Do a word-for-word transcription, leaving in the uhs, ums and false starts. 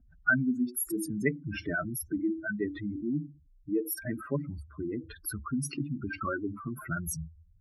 Angesichts des Insektensterbens beginnt an der T U jetzt ein Forschungsprojekt zur künstlichen Bestäubung von Pflanzen.